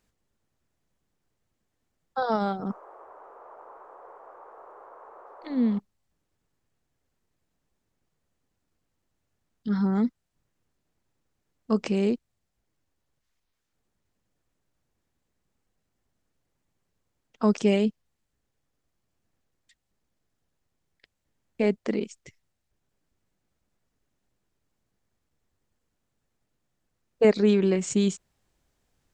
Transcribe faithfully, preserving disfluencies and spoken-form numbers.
Ah, mm, ajá, ok. Ok, qué triste. Terrible, sí.